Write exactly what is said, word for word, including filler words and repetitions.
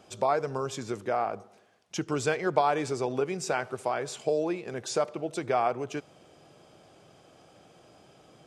by the mercies of God, to present your bodies as a living sacrifice, holy and acceptable to God, which is